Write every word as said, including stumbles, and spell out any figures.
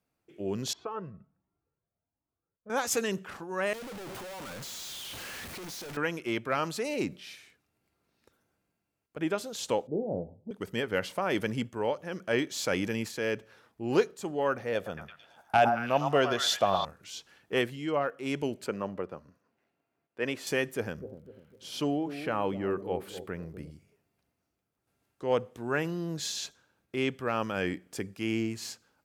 own Son. Now, that's an incredible promise considering Abraham's age. But he doesn't stop there. Look with me at verse five. And he brought him outside and he said, look toward heaven and number the stars, if you are able to number them. Then he said to him, so shall your offspring be. God brings Abraham out to gaze